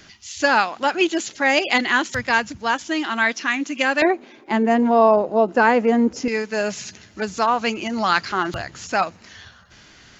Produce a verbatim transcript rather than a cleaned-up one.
So let me just pray and ask for God's blessing on our time together, and then we'll we'll dive into this resolving in-law conflicts. So